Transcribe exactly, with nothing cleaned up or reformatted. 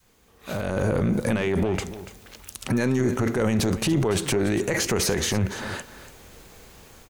um, enabled. And then you could go into the keyboards to the extra section